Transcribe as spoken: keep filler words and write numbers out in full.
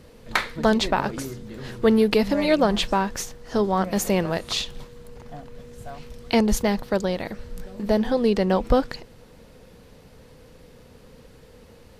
Lunchbox. When you give him your lunchbox, he'll want a sandwich. And a snack for later. Then he'll need a notebook